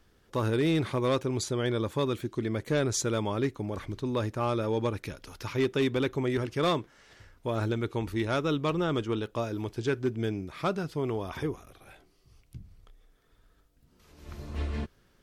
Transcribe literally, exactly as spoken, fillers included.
طاهرين. حضرات المستمعين الأفاضل في كل مكان، السلام عليكم ورحمة الله تعالى وبركاته. تحية طيبة لكم أيها الكرام، وأهلا بكم في هذا البرنامج واللقاء المتجدد من حدث وحوار.